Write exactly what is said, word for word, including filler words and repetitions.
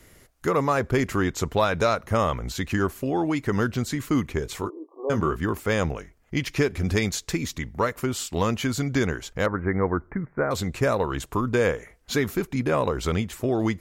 Go to my patriot supply dot com and secure four-week emergency food kits for each member of your family. Each kit contains tasty breakfasts, lunches, and dinners, averaging over two thousand calories per day. Save fifty dollars on each four-week